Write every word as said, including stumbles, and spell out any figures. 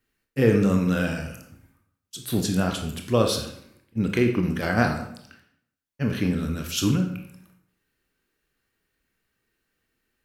En dan uh, stond hij naast me te plassen. En dan keken we elkaar aan. En we gingen dan even zoenen.